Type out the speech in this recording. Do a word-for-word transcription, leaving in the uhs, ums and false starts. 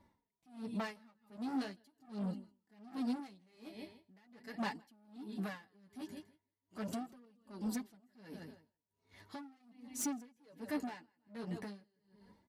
thì bài học với những lời chúc mừng gắn với những ngày lễ đã được các bạn chú ý và ưa thích. Còn chúng tôi cũng rất phấn khởi. Hôm nay xin giới thiệu với các bạn động từ